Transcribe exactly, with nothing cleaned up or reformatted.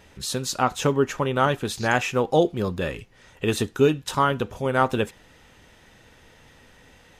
Since October twenty-ninth is National Oatmeal Day, it is a good time to point out that if